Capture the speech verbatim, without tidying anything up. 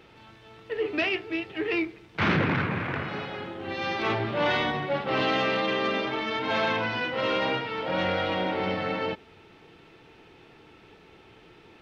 And he made me drink.